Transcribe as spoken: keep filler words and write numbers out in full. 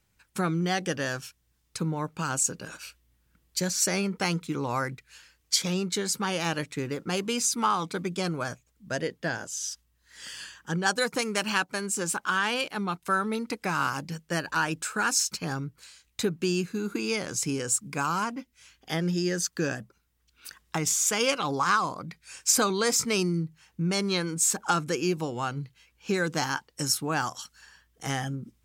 from negative to more positive. Just saying thank you, Lord, changes my attitude. It may be small to begin with, but it does. Another thing that happens is I am affirming to God that I trust him to be who he is. He is God and he is good. I say it aloud, so listening minions of the evil one hear that as well. And